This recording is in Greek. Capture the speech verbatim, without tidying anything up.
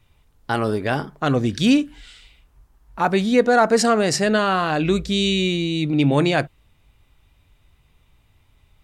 Ανωδικά. Ανωδική. Από εκεί και πέρα πέσαμε σε ένα λούκι μνημόνια.